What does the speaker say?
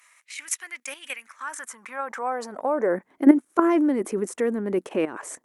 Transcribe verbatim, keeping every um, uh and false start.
She would spend a day getting closets and bureau drawers in order, and in five minutes he would stir them into chaos.